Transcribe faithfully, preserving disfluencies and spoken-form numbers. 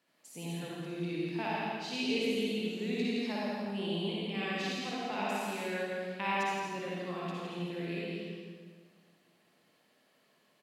Same for Voodoo Cup. She is the Voodoo Cup queen, and she taught a class here at ZipperCon twenty-three.